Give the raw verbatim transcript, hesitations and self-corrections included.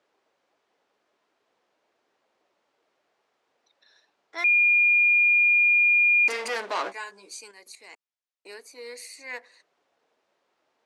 但真正保障女性的权益，尤其是